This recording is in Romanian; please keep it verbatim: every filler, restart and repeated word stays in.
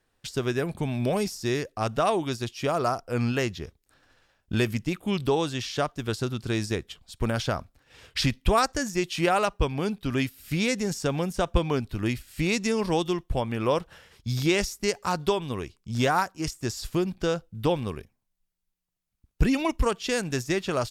Și să vedem cum Moise adaugă zeciuiala în lege. Leviticul douăzeci și șapte, versetul treizeci, spune așa: și toată zeciuiala pământului, fie din sămânța pământului, fie din rodul pomilor, este a Domnului. Ea este sfântă Domnului. Primul procent de zece la